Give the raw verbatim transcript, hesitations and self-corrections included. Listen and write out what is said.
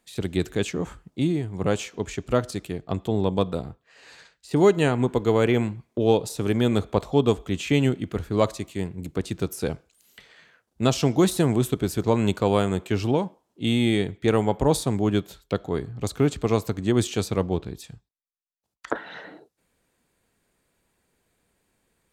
Сергей Ткачев и врач общей практики Антон Лобода. Сегодня мы поговорим о современных подходах к лечению и профилактике гепатита С. Нашим гостем выступит Светлана Николаевна Кижло, и первым вопросом будет такой. Расскажите, пожалуйста, где вы сейчас работаете?